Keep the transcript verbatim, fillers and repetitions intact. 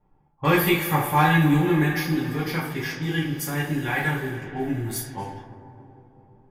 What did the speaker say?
Häufig verfallen junge Menschen in wirtschaftlich schwierigen Zeiten leider dem Drogenmissbrauch.